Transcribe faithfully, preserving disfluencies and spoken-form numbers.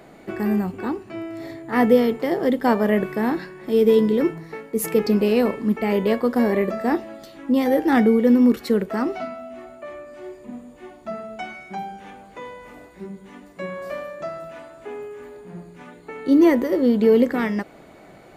എന്ന് നോക്കാം. ആദ്യമായിട്ട് ഒരു കവർ എടുക്കുക, ഏതെങ്കിലും ബിസ്ക്കറ്റിൻ്റെയോ മിഠായിയുടെയോ ഒക്കെ കവർ എടുക്കുക. ഇനി അത് നടുവിലൊന്ന് മുറിച്ച് കൊടുക്കാം. ഇനി അത് വീഡിയോയിൽ കാണണം